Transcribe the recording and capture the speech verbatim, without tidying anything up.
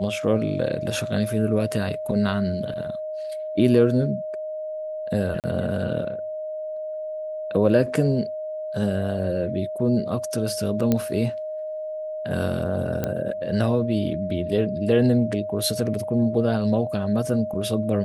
المشروع اللي شغالين فيه دلوقتي هيكون عن اي ليرنينج، ولكن آه، بيكون اكتر استخدامه في ايه؟ آه، ان هو بي بي ليرنينج الكورسات اللي بتكون موجودة على الموقع عامة، كورسات